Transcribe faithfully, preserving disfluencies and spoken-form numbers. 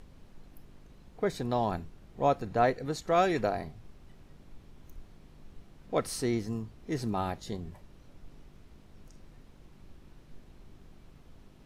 Question nine. Write the date of Australia Day. What season is March in?